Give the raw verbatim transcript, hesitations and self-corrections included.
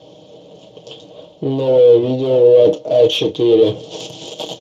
Новое видео влад а четыре.